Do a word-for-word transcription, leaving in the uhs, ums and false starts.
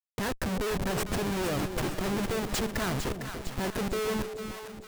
Tak był fascynujący, tak był ciekawy, tak był